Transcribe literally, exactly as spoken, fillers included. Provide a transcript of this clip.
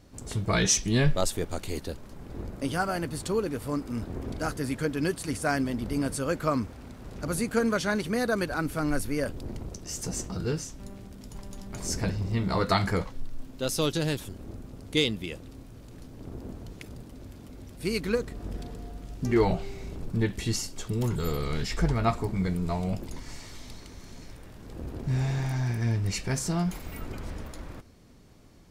Zum Beispiel? Was für Pakete? Ich habe eine Pistole gefunden. Dachte, sie könnte nützlich sein, wenn die Dinger zurückkommen. Aber sie können wahrscheinlich mehr damit anfangen als wir. Ist das alles? Das kann ich nicht nehmen, aber danke. Das sollte helfen. Gehen wir. Viel Glück. Jo, eine Pistole. Ich könnte mal nachgucken, genau. Äh, nicht besser.